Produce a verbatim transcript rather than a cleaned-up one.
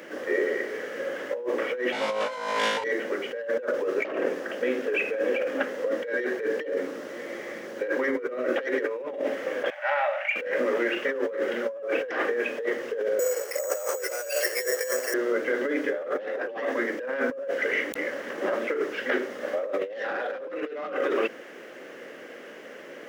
the old station aides would stand up with us to meet this finish, but that if they didn't, that we would undertake it alone. And we were still waiting on the Secretary of State uh, to get them to, to agree to it. We could die by attrition here. I'm through, excuse me. Well, I mean, I wouldn't have been on it.